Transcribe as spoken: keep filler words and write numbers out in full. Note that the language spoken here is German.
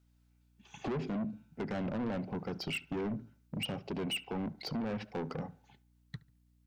Griffin begann Online-Poker zu spielen und schaffte den Sprung zum Live-Poker.